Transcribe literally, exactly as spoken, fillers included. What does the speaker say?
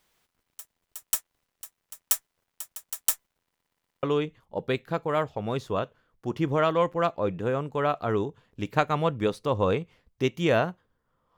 লৈ অপেক্ষা কৰাৰ সময়ছোৱাত পুথিভঁৰালৰ পৰা অধ্যয়ন কৰা আৰু লিখা কামত ব্যস্ত হয় তেতিয়া